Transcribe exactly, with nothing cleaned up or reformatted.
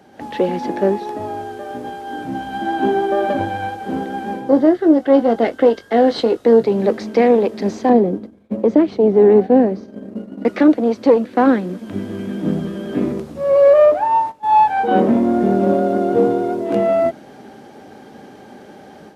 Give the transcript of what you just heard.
I suppose. Although from the graveyard that great L-shaped building looks derelict and silent, it's actually the reverse. The company's doing fine.